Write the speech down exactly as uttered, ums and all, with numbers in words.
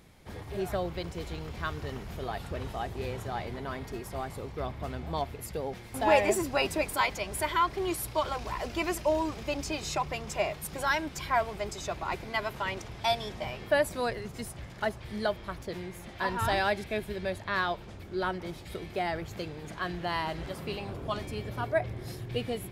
He sold vintage in Camden for like twenty-five years, like in the nineties, so I sort of grew up on a market stall. So... Wait, this is way too exciting. So how can you spot, like, give us all vintage shopping tips? Because I'm a terrible vintage shopper. I could never find anything. First of all, it's just, I love patterns, and uh-huh. so I just go for the most outlandish, sort of garish things, and then just feeling the quality of the fabric, because